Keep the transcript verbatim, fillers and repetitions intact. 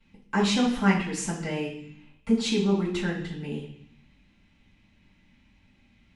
I shall find her some day, then she will return to me.